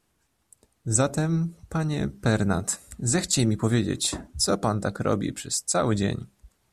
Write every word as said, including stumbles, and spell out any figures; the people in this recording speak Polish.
"Zatem, panie Pernat, zechciej mi powiedzieć, co pan tak robi przez cały dzień?"